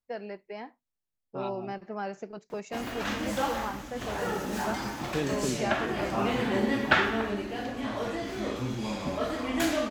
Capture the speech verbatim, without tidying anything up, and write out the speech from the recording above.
कर लेते हैं। हाँ तो हाँ मैं तुम्हारे से कुछ क्वेश्चंस पूछूंगी, तुम आंसर करोगे उसका। तो बिल्कुल क्या बिल्कुल। तुम रेडी हो?